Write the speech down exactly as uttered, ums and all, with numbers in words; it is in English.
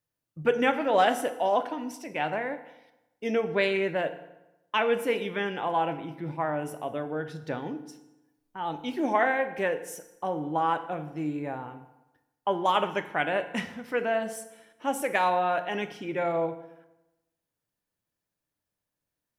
But nevertheless, it all comes together in a way that I would say even a lot of Ikuhara's other works don't. Um, Ikuhara gets a lot of the uh, a lot of the credit for this. Hasegawa and Aikido